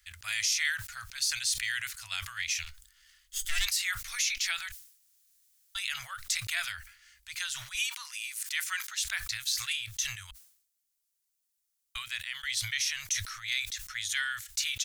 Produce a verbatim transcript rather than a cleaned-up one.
by a shared purpose and a spirit of collaboration. Students here push each other and work together because we believe different perspectives lead to new. Know that Emory's mission to create, preserve, teach,